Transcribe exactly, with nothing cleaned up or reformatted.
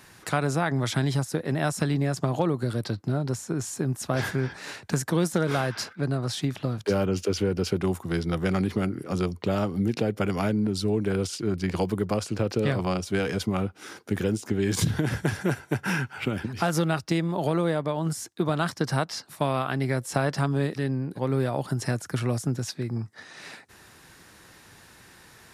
gerade sagen, wahrscheinlich hast du in erster Linie erstmal Rollo gerettet, ne? Das ist im Zweifel das größere Leid, wenn da was schief läuft. Ja, das, das wäre das wär doof gewesen. Da wäre noch nicht mal, also klar, Mitleid bei dem einen Sohn, der das, die Raupe gebastelt hatte, ja. aber es wäre erstmal begrenzt gewesen. Wahrscheinlich. Also nachdem Rollo ja bei uns übernachtet hat, vor einiger Zeit, haben wir den Rollo ja auch ins Herz geschlossen, deswegen